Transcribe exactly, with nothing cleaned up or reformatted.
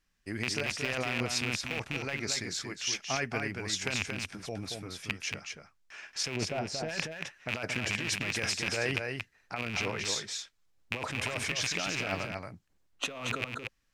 He's left the airline with some important legacies which I believe will strengthen its performance for the future. So with that said, I'd like to introduce my guest today, Alan Joyce. Welcome to our Future Skies, Alan. John, good.